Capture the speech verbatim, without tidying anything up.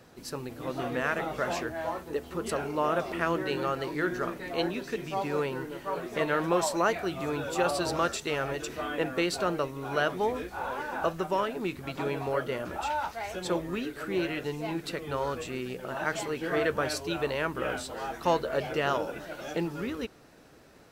Something called pneumatic pressure that puts a lot of pounding on the eardrum, and you could be doing and are most likely doing just as much damage, and based on the level of the volume you could be doing more damage. So we created a new technology uh, actually created by Stephen Ambrose called Adele, and really